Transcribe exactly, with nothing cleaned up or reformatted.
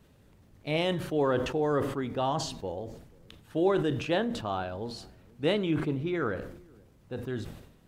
and for a Torah-free gospel for the Gentiles, then you can hear it, that there's